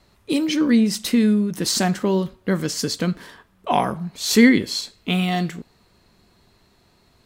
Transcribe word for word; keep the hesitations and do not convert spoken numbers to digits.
Injuries to the central nervous system are serious, and